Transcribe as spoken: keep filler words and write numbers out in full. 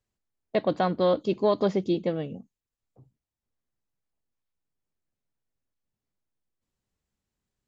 結構ちゃんと聞こうとして聞いてるんよ。